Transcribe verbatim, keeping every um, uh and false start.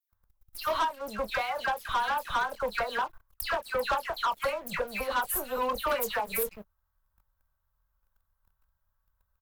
ਤੁਹਾਨੂੰ ਦੁਪਹਿਰ ਦਾ ਖਾਣਾ ਖਾਣ ਤੋਂ ਪਹਿਲਾਂ ਘੱਟੋ ਘੱਟ ਆਪਣੇ ਗੰਦੇ ਹੱਥ ਜ਼ਰੂਰ ਧੋਣੇ ਚਾਹੀਦੇ ਸੀ।